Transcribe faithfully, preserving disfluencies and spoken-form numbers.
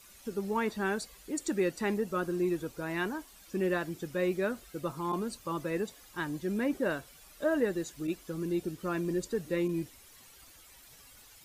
At the White House is to be attended by the leaders of Guyana, Trinidad and Tobago, the Bahamas, Barbados and Jamaica. Earlier this week, Dominican Prime Minister Dame